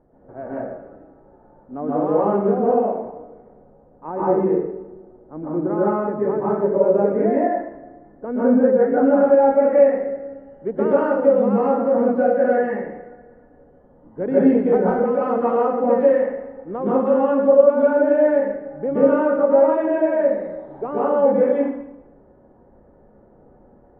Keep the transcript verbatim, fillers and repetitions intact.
है। नौजवान मित्रों, आइए हम गुजरात के भाग्य को बदलने के लिए कंधे से कंधा मिला करके विकास के मार्ग पर हम चलते रहे। गरीबी के घर विकास आवाज पहुंचे, नौजवान को रोजगार मिले, बीमार को दवाई मिले, गांव गरीब